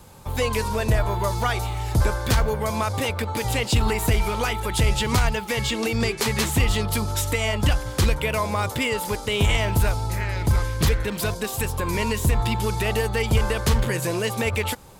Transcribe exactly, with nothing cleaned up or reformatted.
Fingers were never a right. The power of my pen could potentially save your life or change your mind. Eventually make the decision to stand up. Look at all my peers with their hands up. Victims of the system, innocent people dead or they end up in prison. Let's make a tr